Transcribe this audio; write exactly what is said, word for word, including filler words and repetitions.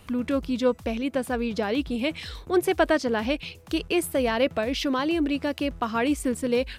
Pluto की जो पहली तस्वीर जारी की हैं उनसे पता चला है कि इस सैयारे पर शुमाली अमेरिका के पहाड़ी सिलसिले